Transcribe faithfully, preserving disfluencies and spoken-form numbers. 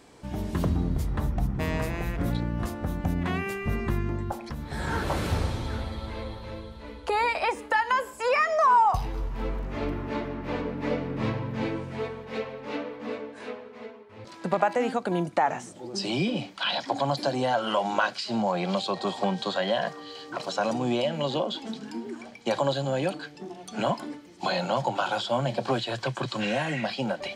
¿Qué están haciendo? Tu papá te dijo que me invitaras. Sí. Ay, ¿a poco no estaría lo máximo ir nosotros juntos allá? A pasarla muy bien los dos. ¿Ya conoces Nueva York? ¿No? Bueno, con más razón, hay que aprovechar esta oportunidad, imagínate.